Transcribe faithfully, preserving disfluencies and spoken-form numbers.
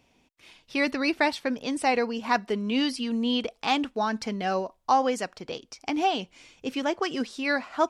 Here at the Refresh from Insider, we have the news you need and want to know, always up to date. And hey, if you like what you hear, help